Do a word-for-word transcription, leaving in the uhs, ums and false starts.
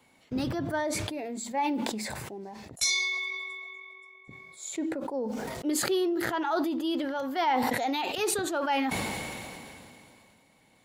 En ik heb wel eens een keer een zwijnenkies gevonden. Super cool. Misschien gaan al die dieren wel weg. En er is al zo weinig